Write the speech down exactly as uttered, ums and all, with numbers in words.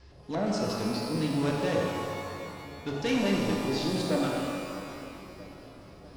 Yarn systems in the U S A. The same engine is used on a